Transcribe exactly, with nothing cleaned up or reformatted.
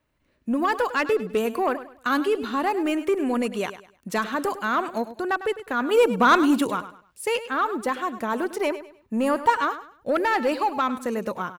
ᱱᱚᱣᱟ ᱫᱚ ᱟᱹᱰᱤ ᱵᱮᱜᱚᱨ ᱟᱸᱜᱤᱵᱷᱟᱨᱟᱱ ᱢᱮᱱᱛᱤᱧ ᱢᱚᱱᱮ ᱜᱮᱭᱟ ᱡᱟᱦᱟᱸ ᱫᱚ ᱟᱢ ᱚᱠᱛᱚ ᱱᱟᱹᱯᱤᱛ ᱠᱟᱹᱢᱤᱨᱮ ᱵᱟᱢ ᱦᱤᱡᱩᱜᱼᱟ ᱥᱮ ᱟᱢ ᱡᱟᱦᱟᱸ ᱜᱟᱞᱚᱪ ᱨᱮᱢ ᱱᱮᱣᱛᱟᱜᱼᱟ ᱚᱱᱟ ᱨᱮᱦᱚᱸ ᱵᱟᱢ ᱥᱮᱞᱮᱫᱚᱜᱼᱟ ᱾